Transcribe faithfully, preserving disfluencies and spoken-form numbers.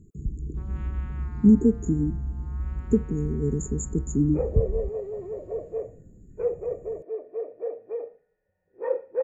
Никакие. Тупая выросла скотина.